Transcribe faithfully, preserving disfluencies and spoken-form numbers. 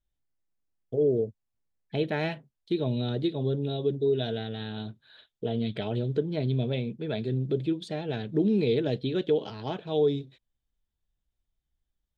Ồ, hay ta. Chứ còn ờ, chứ còn bên ờ, bên tôi là là là là nhà trọ thì không tính nha, nhưng mà mấy mấy bạn bên bên ký túc xá là đúng nghĩa là chỉ có chỗ ở thôi.